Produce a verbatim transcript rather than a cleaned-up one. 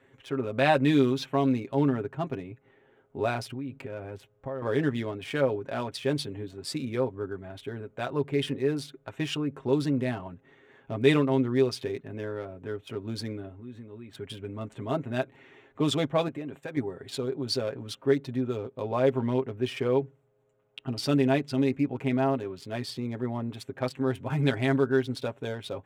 sort of the bad news from the owner of the company last week uh, as part of our interview on the show with Alex Jensen, who's the C E O of Burgermaster, that that location is officially closing down. Um, they don't own the real estate, and they're uh, they're sort of losing the losing the lease, which has been month to month, and that goes away probably at the end of February. So it was uh, it was great to do the a live remote of this show on a Sunday night. So many people came out. It was nice seeing everyone, just the customers buying their hamburgers and stuff there. So